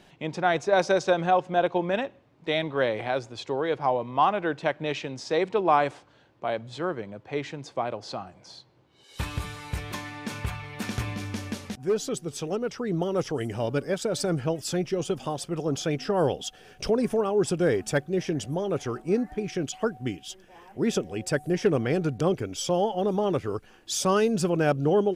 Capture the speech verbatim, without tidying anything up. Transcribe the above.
In tonight's S S M Health Medical Minute, Dan Gray has the story of how a monitor technician saved a life by observing a patient's vital signs. This is the telemetry monitoring hub at S S M Health Saint Joseph Hospital in Saint Charles. twenty-four hours a day, technicians monitor inpatients' heartbeats. Recently, technician Amanda Duncan saw on a monitor signs of an abnormal